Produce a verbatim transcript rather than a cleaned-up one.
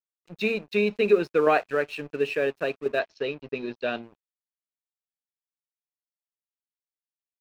Do you, do you think it was the right direction for the show to take with that scene? Do you think it was done